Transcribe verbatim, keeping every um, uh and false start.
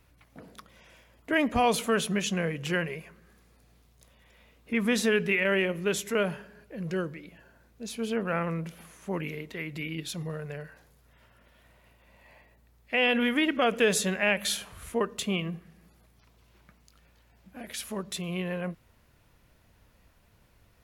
During Paul's first missionary journey, he visited the area of Lystra and Derbe. This was around forty-eight A D, somewhere in there. And we read about this in Acts fourteen. Acts fourteen, and